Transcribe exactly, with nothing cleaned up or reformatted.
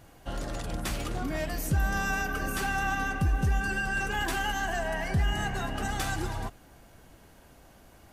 मेरे साथ साथ चल रहा है यादों का